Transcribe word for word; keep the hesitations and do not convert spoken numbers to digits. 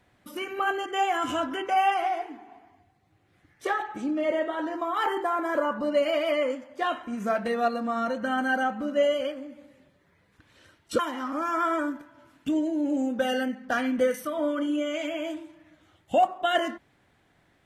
मन दे हक दे चापी मेरे वाल मारदा ना रब वे चापी साडे वाल मारदा ना रब वे चाया तू वैलेंटाइन डे सोहणीए हो पर